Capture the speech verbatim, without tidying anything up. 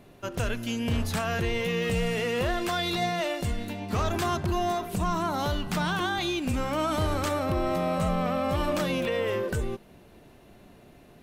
तर्किन्छ रे मैले कर्मको फल पाइन।